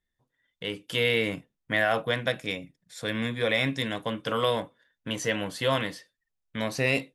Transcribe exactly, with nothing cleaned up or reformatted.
Es que me he dado cuenta que soy muy violento y no controlo mis emociones. No sé